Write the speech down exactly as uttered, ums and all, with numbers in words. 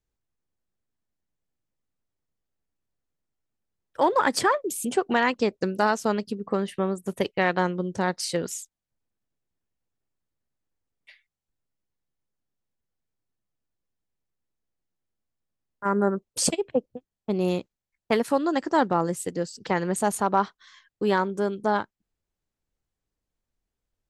Onu açar mısın? Çok merak ettim. Daha sonraki bir konuşmamızda tekrardan bunu tartışırız. Anladım. Şey peki hani telefonda ne kadar bağlı hissediyorsun kendini? Mesela sabah uyandığında